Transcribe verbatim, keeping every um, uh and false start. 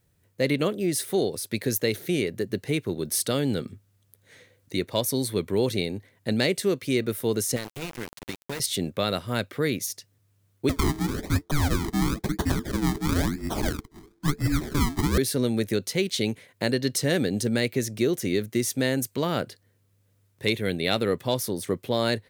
They did not use force because they feared that the people would stone them. The apostles were brought in and made to appear before the Sanhedrin to be questioned by the high priest. With Jerusalem with your teaching and are determined to make us guilty of this man's blood. Peter and the other apostles replied,